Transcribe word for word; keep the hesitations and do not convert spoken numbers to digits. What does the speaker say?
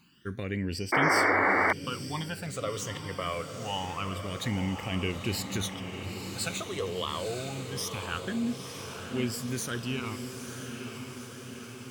your budding resistance. But one of the things that I was thinking about while I was watching them kind of just, just essentially allow this to happen was this idea of